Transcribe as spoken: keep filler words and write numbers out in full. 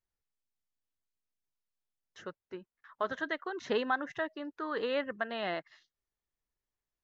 সত্যি। অথচ দেখুন সেই মানুষটা কিন্তু এর মানে